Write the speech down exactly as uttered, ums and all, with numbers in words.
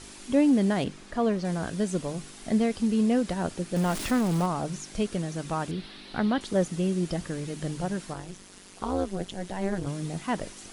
During the night, colors are not visible, and there can be no doubt that the nocturnal moths, taken as a body, are much less gaily decorated than butterflies, all of which are diurnal in their habits.